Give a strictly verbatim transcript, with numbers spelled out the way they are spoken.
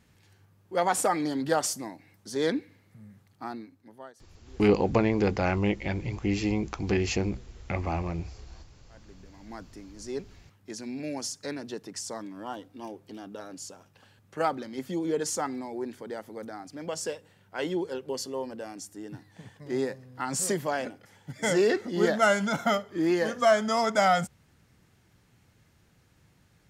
We have a song named Gas now, Zane, mm. and my voice. We are opening the dynamic and increasing competition environment. Mad thing, Zane, is the most energetic song right now in a dancer. Problem, if you hear the song now, win for the Africa dance. Remember, say, are you help us slow me dance, you know? Yeah, and see fine. See? Yeah. With my no, yeah. With my no dance.